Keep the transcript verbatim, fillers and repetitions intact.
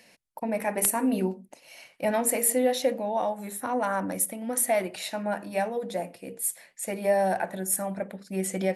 comer cabeça a mil. Eu não sei se você já chegou a ouvir falar, mas tem uma série que chama Yellow Jackets. Seria, a tradução para português seria